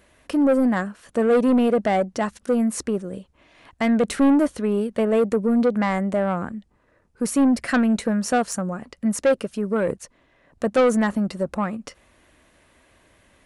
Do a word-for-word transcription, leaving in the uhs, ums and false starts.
was enough, the lady made a bed deftly and speedily, and between the three they laid the wounded man thereon, who seemed coming to himself somewhat, and spake a few words, but those nothing to the point.